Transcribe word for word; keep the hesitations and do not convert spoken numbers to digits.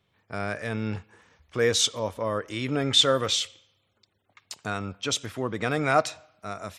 uh, in place of our evening service. And just before beginning that, uh, a